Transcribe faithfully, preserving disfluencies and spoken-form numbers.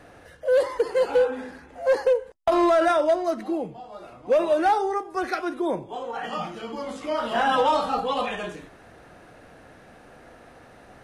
والله لا والله تقوم. والله لا ورب الكعبة تقوم. والله عندي. لا والله خلاص والله بعد امسك.